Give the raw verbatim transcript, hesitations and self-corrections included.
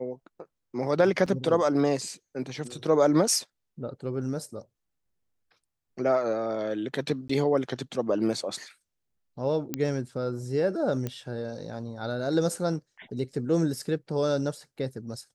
هو ما هو ده اللي كاتب تراب الماس. انت شفت تراب الماس؟ لا تراب الماس لا. لا، آه، اللي كاتب دي هو اللي كاتب تراب الماس اصلا. هو جامد فزيادة مش هي يعني، على الأقل مثلا اللي يكتب لهم السكريبت هو نفس الكاتب مثلا.